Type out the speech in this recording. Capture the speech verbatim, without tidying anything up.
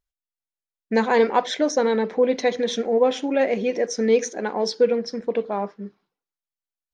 Nach einem Abschluss an einer polytechnischen Oberschule erhielt er zunächst eine Ausbildung zum Fotografen.